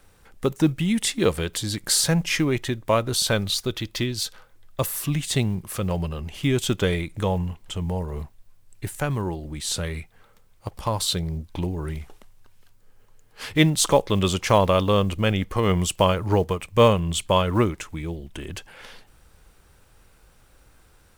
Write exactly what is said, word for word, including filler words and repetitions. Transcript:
But the beauty of it is accentuated by the sense that it is a fleeting phenomenon, here today, gone tomorrow. Ephemeral, we say, a passing glory. In Scotland as a child I learned many poems by Robert Burns by rote, we all did.